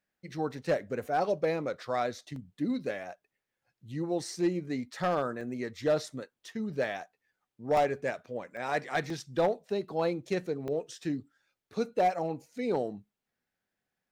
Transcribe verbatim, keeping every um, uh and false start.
Georgia Tech. But if Alabama tries to do that, you will see the turn and the adjustment to that right at that point. Now, I, I just don't think Lane Kiffin wants to put that on film